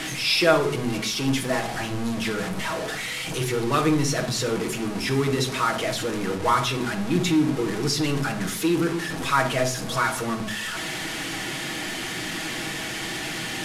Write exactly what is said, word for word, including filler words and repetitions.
show, and in exchange for that, I need your help. If you're loving this episode, if you enjoy this podcast, whether you're watching on YouTube or you're listening on your favorite podcast platform,